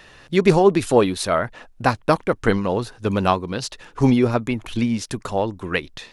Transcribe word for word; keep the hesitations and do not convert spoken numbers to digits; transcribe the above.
You behold before you, sir, that Doctor Primrose, the monogamist, whom you have been pleased to call great.